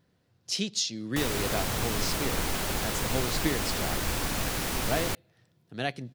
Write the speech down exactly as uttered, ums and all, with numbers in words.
teach you really about the Holy Spirit. That's the Holy Spirit's job, right? I mean, I can